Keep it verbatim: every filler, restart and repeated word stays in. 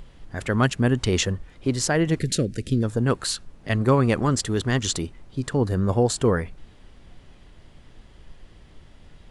After much meditation, he decided to consult the King of the Knooks, and going at once to his Majesty, he told him the whole story.